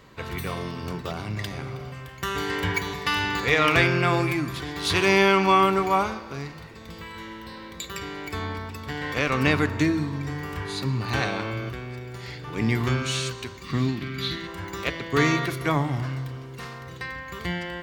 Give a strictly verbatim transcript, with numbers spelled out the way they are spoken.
If you don't know by now, well, ain't no use sit and wonder why, baby. That'll never do somehow. When you rooster crows at the break of dawn,